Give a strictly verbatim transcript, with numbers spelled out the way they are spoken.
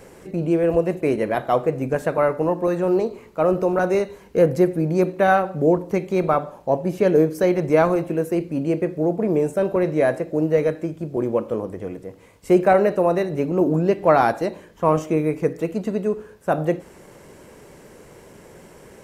PDF এর মধ্যে পেয়ে যাবে, আর কাউকে জিজ্ঞাসা করার কোনো প্রয়োজন নেই, কারণ তোমাদের যে পিডিএফটা বোর্ড থেকে বা অফিসিয়াল ওয়েবসাইটে দেওয়া হয়েছিল সেই পিডিএফে পুরোপুরি মেনশন করে দেওয়া আছে কোন জায়গা থেকে কী পরিবর্তন হতে চলেছে। সেই কারণে তোমাদের যেগুলো উল্লেখ করা আছে সংস্কৃতের ক্ষেত্রে কিছু কিছু সাবজেক্ট